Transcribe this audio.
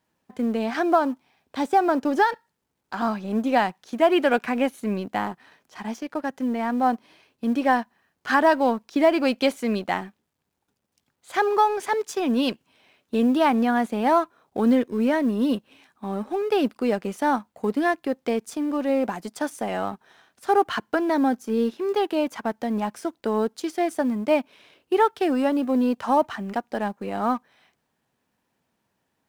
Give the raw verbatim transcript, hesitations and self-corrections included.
같은데 한번 다시 한번 도전? 아 옌디가 기다리도록 하겠습니다. 잘하실 것 같은데 한번 옌디가 바라고 기다리고 있겠습니다. 삼공삼칠 님, 옌디 안녕하세요. 오늘 우연히 어, 홍대 입구역에서 고등학교 때 친구를 마주쳤어요. 서로 바쁜 나머지 힘들게 잡았던 약속도 취소했었는데 이렇게 우연히 보니 더 반갑더라고요.